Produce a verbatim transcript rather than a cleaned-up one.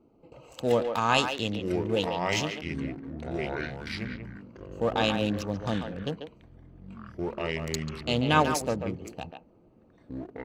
For I in range. For I named one hundred. For I named. And now we start doing that.